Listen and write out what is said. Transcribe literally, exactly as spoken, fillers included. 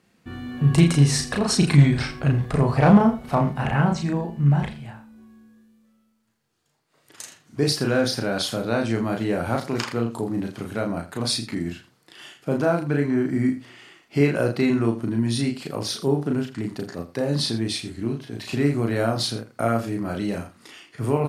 Dit is Klassikuur, een programma van Radio Maria. Beste luisteraars van Radio Maria, hartelijk welkom in het programma Klassikuur. Vandaag brengen we u heel uiteenlopende muziek. Als opener klinkt het Latijnse Wees gegroet, het Gregoriaanse Ave Maria, gevolgd